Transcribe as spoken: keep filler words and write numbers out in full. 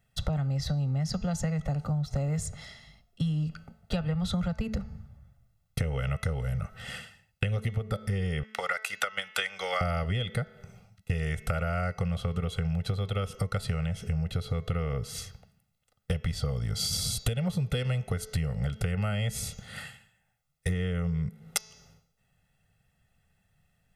Para mí es un inmenso placer estar con ustedes y que hablemos un ratito. Qué bueno, qué bueno. Tengo aquí eh, por aquí también tengo a Bielka, que estará con nosotros en muchas otras ocasiones, en muchos otros episodios. Tenemos un tema en cuestión. El tema es eh,